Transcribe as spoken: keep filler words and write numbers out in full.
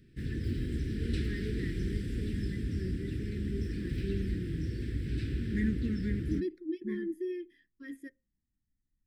बिल्कुल बिल्कुल तुम्हें कौन से पसंद